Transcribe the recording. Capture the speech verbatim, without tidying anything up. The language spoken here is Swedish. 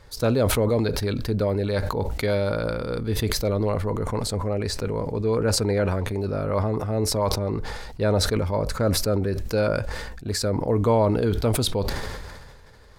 ställde jag en fråga om det till, till Daniel Ek och eh, vi fick ställa några frågor som journalister då, och då resonerade han kring det där och han, han sa att han gärna skulle ha ett självständigt eh, liksom organ utanför Spotify.